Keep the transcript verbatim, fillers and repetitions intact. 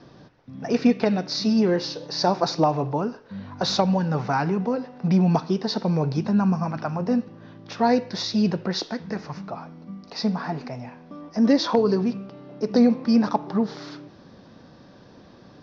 If you cannot see yourself as lovable, as someone na valuable, hindi mo makita sa pamamagitan ng mga mata mo, then try to see the perspective of God. Kasi mahal ka niya. And this Holy Week, ito yung pinaka-proof